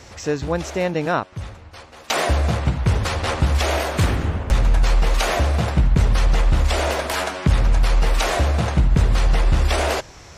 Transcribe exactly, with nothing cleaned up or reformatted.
As when standing up.